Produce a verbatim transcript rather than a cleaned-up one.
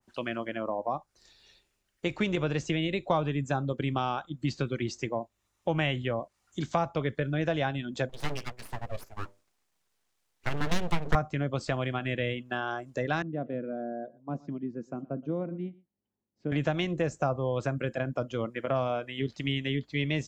meno che in Europa, e quindi potresti venire qua utilizzando prima il visto turistico, o meglio, il fatto che per noi italiani non c'è bisogno di questa persona. Al momento infatti noi possiamo rimanere in, in Thailandia per eh, un massimo di sessanta giorni, solitamente è stato sempre trenta giorni, però negli ultimi, negli ultimi mesi